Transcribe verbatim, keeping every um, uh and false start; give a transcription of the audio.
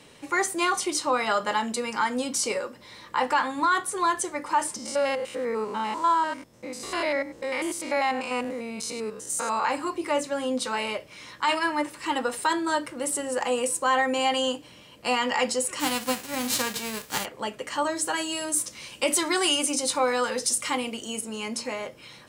First nail tutorial that I'm doing on YouTube. I've gotten lots and lots of requests to do it through my blog, through Twitter, through Instagram, and through YouTube, so I hope you guys really enjoy it. I went with kind of a fun look. This is a Splatter Mani, and I just kind of went through and showed you like the colors that I used. It's a really easy tutorial. It was just kind of to ease me into it.